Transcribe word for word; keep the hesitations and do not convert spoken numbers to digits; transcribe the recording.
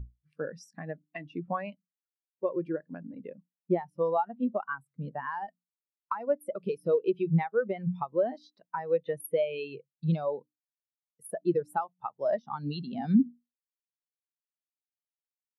first kind of entry point, what would you recommend they do? Yeah. So a lot of people ask me that. I would say, okay, so if you've never been published, I would just say, you know, either self-publish on Medium